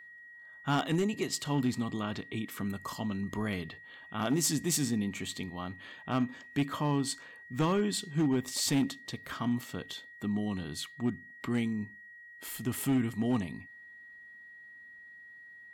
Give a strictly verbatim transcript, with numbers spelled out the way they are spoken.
Uh, and then he gets told he's not allowed to eat from the common bread. Uh, and this is this is an interesting one, um, because those who were sent to comfort the mourners would bring f- the food of mourning.